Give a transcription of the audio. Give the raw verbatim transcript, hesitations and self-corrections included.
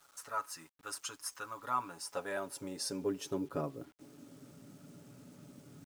Stracji wesprzeć stenogramy, stawiając mi symboliczną kawę.